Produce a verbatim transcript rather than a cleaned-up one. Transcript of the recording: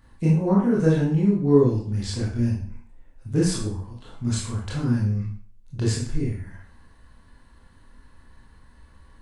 In order that a new world may step in, this world must for a time disappear.